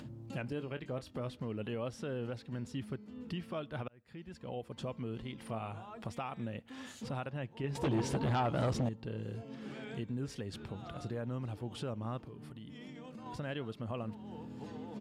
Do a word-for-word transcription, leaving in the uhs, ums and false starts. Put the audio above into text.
Jamen, det er et rigtig godt spørgsmål, og det er også, hvad skal man sige, for de folk, der har været kritiske over for topmødet helt fra, fra starten af, så har den her gæsteliste, det har været sådan et, øh, et nedslagspunkt. Altså, det er noget, man har fokuseret meget på, fordi sådan er det jo, hvis man holder en